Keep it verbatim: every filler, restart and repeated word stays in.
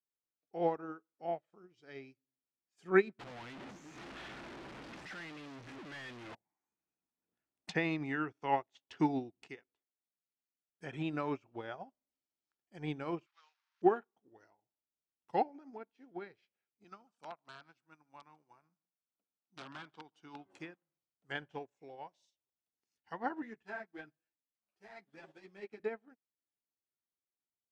order offers a three-point training manual, Tame Your Thoughts Toolkit, that he knows well, and he knows will work well. Call them what you wish. You know, Thought Management one oh one, the Mental Toolkit, Mental Floss. However you tag them, tag them, they make a difference.